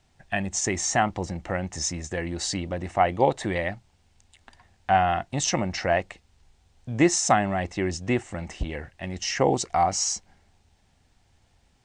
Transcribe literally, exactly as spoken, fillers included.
and it says samples in parentheses there, you see. But if I go to a uh, instrument track, this sign right here is different here, and it shows us